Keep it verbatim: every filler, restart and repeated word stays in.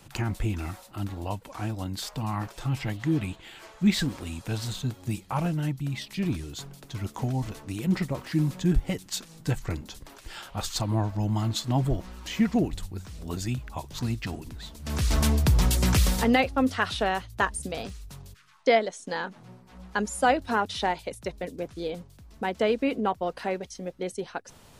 campaigner and Love Island star Tasha Guri recently visited the R N I B studios to record the introduction to Hits Different, a summer romance novel she wrote with Lizzie Huxley-Jones. A note from Tasha, that's me. Dear listener, I'm so proud to share Hits Different with you, my debut novel co-written with Lizzie Huxley.